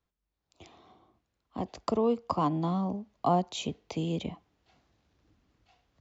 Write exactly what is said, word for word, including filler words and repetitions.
открой канал а четыре